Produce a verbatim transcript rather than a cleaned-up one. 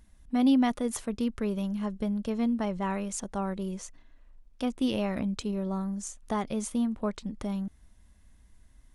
Many methods for deep breathing have been given by various authorities. Get the air into your lungs. That is the important thing.